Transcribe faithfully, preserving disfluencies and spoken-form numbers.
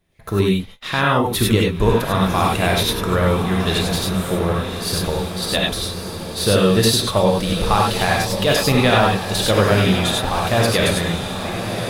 How to get booked on podcasts to grow your business in four simple steps. So this is called the Podcast Guesting Guide. Discover how to use podcast guesting